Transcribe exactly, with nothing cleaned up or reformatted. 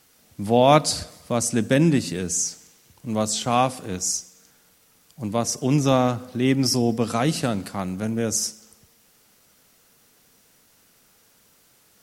Wort, was lebendig ist und was scharf ist und was unser Leben so bereichern kann, wenn wir es